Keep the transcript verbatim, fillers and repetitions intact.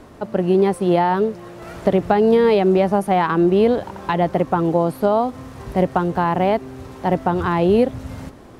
Perginya siang, teripangnya yang biasa saya ambil ada teripang goso, teripang karet, teripang air,